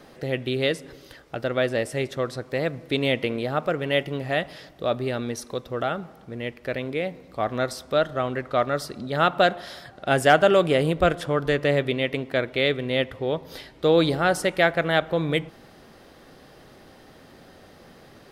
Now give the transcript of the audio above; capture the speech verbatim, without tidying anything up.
है डिहेज, अदरवाइज ऐसा ही छोड़ सकते हैं। विनेटिंग, यहाँ पर विनेटिंग है तो अभी हम इसको थोड़ा विनेट करेंगे कॉर्नर्स पर, राउंडेड कॉर्नर्स। यहाँ पर ज़्यादा लोग यहीं पर छोड़ देते हैं विनेटिंग करके, विनेट हो। तो यहाँ से क्या करना है आपको, मिड